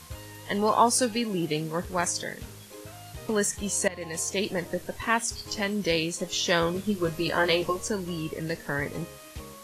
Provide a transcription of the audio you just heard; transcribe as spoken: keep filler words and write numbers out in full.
and will also be leaving Northwestern. Polisky said in a statement that the past ten days have shown he would be unable to lead in the current environment.